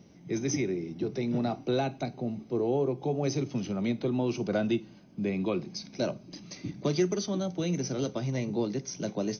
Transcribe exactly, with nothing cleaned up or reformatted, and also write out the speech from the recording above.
Es decir, yo tengo una plata, compro oro. ¿Cómo es el funcionamiento del modus operandi de Engoldex? Claro, cualquier persona puede ingresar a la página de Engoldex, la cual está